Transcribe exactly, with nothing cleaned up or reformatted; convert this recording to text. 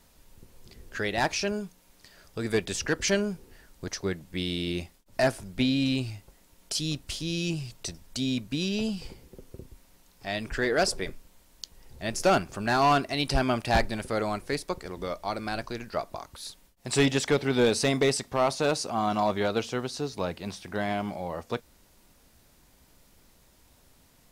create action, look at the description, which would be F B T P to D B, and create recipe. And it's done. From now on, anytime I'm tagged in a photo on Facebook, it'll go automatically to Dropbox. And so you just go through the same basic process on all of your other services like Instagram or Flickr.